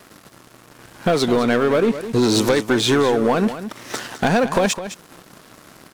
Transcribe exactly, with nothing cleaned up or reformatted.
How's it going, everybody? This is Viper zero one. I had a question.